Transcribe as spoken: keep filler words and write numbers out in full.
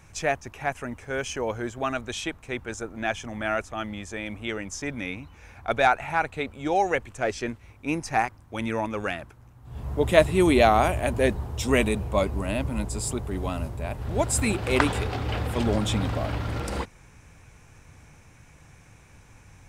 chat to Catherine Kershaw, who's one of the ship keepers at the National Maritime Museum here in Sydney, about how to keep your reputation intact when you're on the ramp. Well, Kath, here we are at that dreaded boat ramp, and it's a slippery one at that. What's the etiquette for launching a boat?